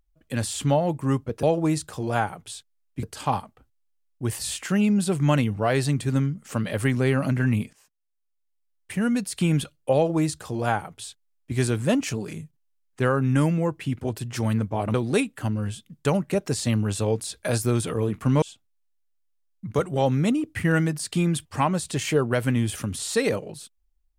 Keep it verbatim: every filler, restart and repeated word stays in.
in a small group but always collapse at the top, with streams of money rising to them from every layer underneath. Pyramid schemes always collapse because eventually there are no more people to join the bottom, so latecomers don't get the same results as those early promoters. But while many pyramid schemes promise to share revenues from sales,